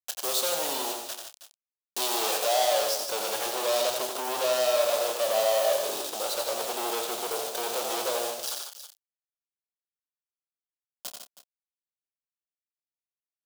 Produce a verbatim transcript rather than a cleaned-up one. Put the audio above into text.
Entonces, y, y está, este, por ejemplo, la de la cultura, la preparada, y se me hace bastante peligroso, pero estoy perdido también.